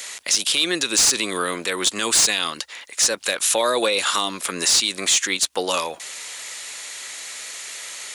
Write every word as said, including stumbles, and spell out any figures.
As he came into the sitting room, there was no sound, except that faraway hum from the seething streets below.